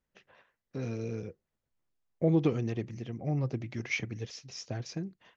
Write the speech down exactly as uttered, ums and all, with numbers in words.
Ee, Onu da önerebilirim. Onunla da bir görüşebilirsin istersen.